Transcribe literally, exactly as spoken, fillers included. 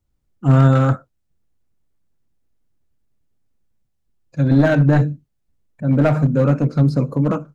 آه. طب اللاعب ده كان بيلعب في الدوريات الخمسة الكبرى.